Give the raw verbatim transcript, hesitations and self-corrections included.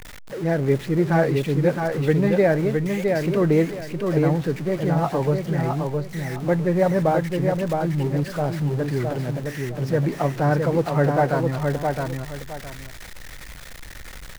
यार web series Wednesday आ रही है, वेडनेसडे आ रही है तो डेट इसकी तो अनाउंस हो चुका है कि हाँ अगस्त में आएगी, अगस्त में आएगी। बट जैसे आपने बात जैसे आपने बात मूवीज का समुद्र थिएटर में था, जैसे अभी अवतार का वो थर्ड पार्ट आने थर्ड पार्ट आने थर्ड पार्ट आने